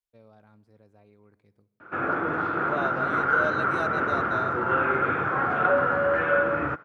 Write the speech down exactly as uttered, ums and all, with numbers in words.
आराम से रज़ाई ओढ़ के तो वाह भाई, ये तो अलग ही आनंद आता है।